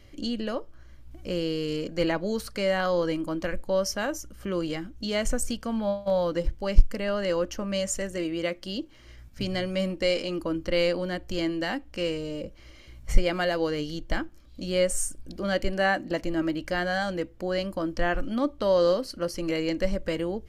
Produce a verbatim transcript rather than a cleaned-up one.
hilo eh, de la búsqueda o de encontrar cosas fluya. Y es así como después, creo, de ocho meses de vivir aquí, finalmente encontré una tienda que se llama La Bodeguita y es una tienda latinoamericana donde pude encontrar no todos los ingredientes de Perú,